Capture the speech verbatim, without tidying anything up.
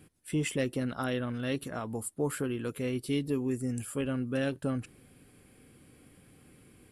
Fish Lake and Island Lake are both partially located within Friedenberg Township.